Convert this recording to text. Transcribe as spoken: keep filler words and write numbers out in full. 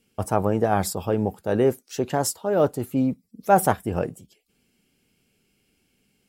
ناتوانی در عرصه‌های مختلف، شکست‌های عاطفی و سختی‌های دیگه.